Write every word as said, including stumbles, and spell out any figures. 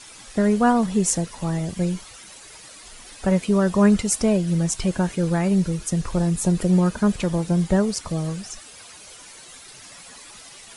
"Very well," he said quietly. "But if you are going to stay, you must take off your riding boots and put on something more comfortable than those clothes."